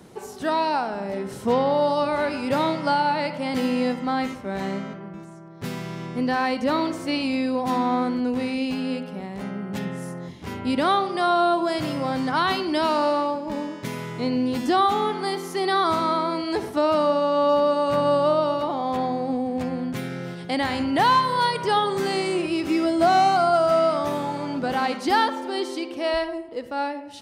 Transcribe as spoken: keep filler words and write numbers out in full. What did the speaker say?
Strive for you don't like any of my friends, and I don't see you on the weekends. You don't know anyone I know, and you don't listen on the phone. And I know I don't leave you alone, but I just wish you cared if I